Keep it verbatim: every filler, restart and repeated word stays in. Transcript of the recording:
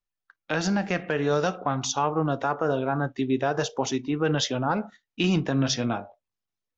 És en aquest període quan s'obre una etapa de gran activitat expositiva nacional i internacional.